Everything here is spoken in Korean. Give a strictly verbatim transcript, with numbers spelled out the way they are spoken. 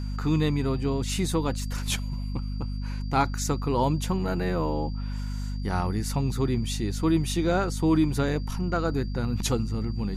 그네 밀어줘. 시소같이 타죠. 다크서클 엄청나네요. 야, 우리 성소림씨, 소림씨가 소림사의 판다가 됐다는 전설을 보내주셨습니다.